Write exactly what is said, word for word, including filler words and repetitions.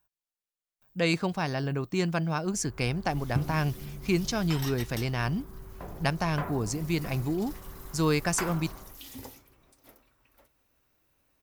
Đây không phải là lần đầu tiên văn hóa ứng xử kém tại một đám tang khiến cho nhiều người phải lên án. Đám tang của diễn viên Anh Vũ, rồi ca sĩ Ông Bít